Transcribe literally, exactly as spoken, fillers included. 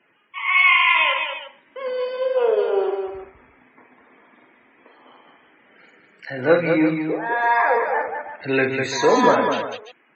I love you. I love you so much.